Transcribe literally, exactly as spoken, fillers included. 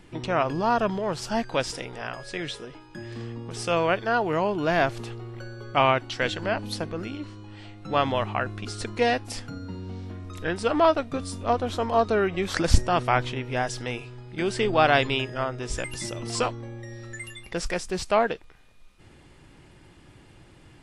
You can carry a lot of more side questing now, seriously. So right now we're all left are treasure maps, I believe. One more heart piece to get, and some other good, other some other useless stuff. Actually, if you ask me, you'll see what I mean on this episode. So let's get this started.